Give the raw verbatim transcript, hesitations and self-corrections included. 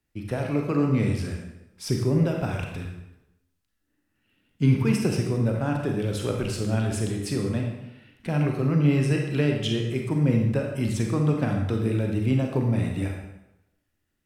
di Carlo Colognese, seconda parte. In questa seconda parte della sua personale selezione, Carlo Colognese legge e commenta il secondo canto della Divina Commedia.